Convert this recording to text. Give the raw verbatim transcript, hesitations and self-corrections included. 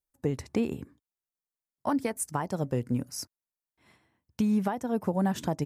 bild punkt de. Und jetzt weitere Bild News. Die weitere Corona-Strategie